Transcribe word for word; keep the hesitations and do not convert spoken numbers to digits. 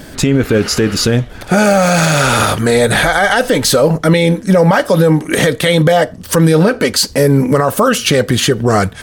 team if that stayed the same? Ah, man, I, I think so. I mean, you know, Michael and them had came back from the Olympics and when our first championship run.